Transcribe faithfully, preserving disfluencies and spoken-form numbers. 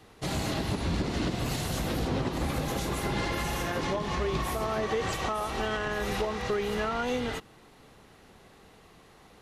There's one three five, its partner, and one three nine.